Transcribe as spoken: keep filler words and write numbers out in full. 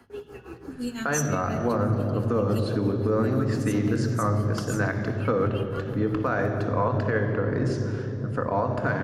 I am not one of those who would willingly see this Congress enact a code to be applied to all territories and for all time